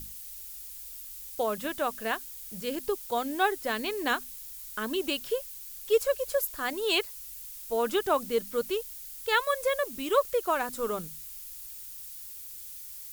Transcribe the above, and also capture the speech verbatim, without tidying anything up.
পর্যটকরা যেহেতু কন্নড় জানেন না, আমি দেখি কিছু কিছু স্থানীয়ের পর্যটকদের প্রতি কেমন যেন বিরক্তিকর আচরণ।